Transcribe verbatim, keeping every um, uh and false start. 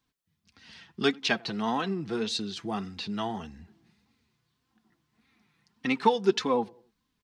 Luke chapter nine, verses one to nine. And he called the twelve